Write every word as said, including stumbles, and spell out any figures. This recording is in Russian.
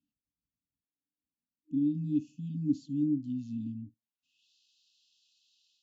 или фильмы с Вин Дизелем.